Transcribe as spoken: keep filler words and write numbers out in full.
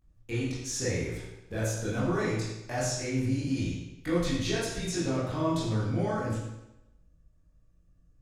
eight save. That's the number eight, S A V E. Go to jets pizza dot com to learn more and